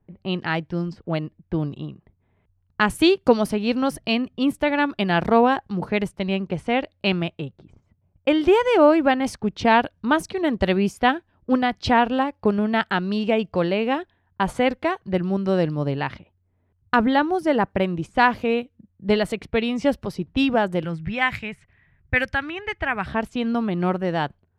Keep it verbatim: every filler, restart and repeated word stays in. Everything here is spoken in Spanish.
en iTunes o en TuneIn. Así como seguirnos en Instagram en arroba mujeres tenían que ser M X. El día de hoy van a escuchar, más que una entrevista, una charla con una amiga y colega acerca del mundo del modelaje. Hablamos del aprendizaje, de las experiencias positivas, de los viajes, pero también de trabajar siendo menor de edad,